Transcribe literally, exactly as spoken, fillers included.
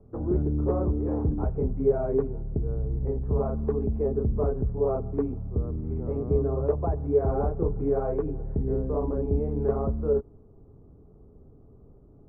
With the club, yeah, I can D I E. Until I truly can't define just who I be. Ain't get no help, I D I Y, so B I E. It's all money in now, so